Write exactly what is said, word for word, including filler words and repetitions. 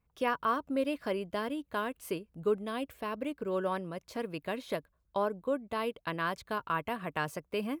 क्या आप मेरे ख़रीदारी कार्ट से good night fabric roll on मच्छर विकर्षक और गुडडाइट अनाज का आटा हटा सकते हैं?